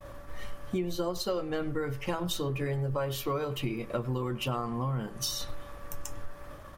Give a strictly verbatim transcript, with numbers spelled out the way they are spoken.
He was also a member of council during the Viceroyalty of Lord John Lawrence.